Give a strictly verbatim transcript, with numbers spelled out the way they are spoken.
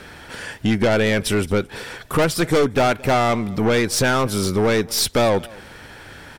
you got answers. But Crestaco dot com, the way it sounds is the way it's spelled.